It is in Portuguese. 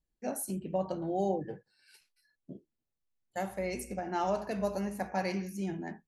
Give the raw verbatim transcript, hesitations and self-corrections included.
assim, que bota no olho. Já fez, que vai na ótica e bota nesse aparelhozinho, né?